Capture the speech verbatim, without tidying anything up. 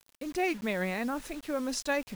Indeed, Mary Ann, I think you are mistaken.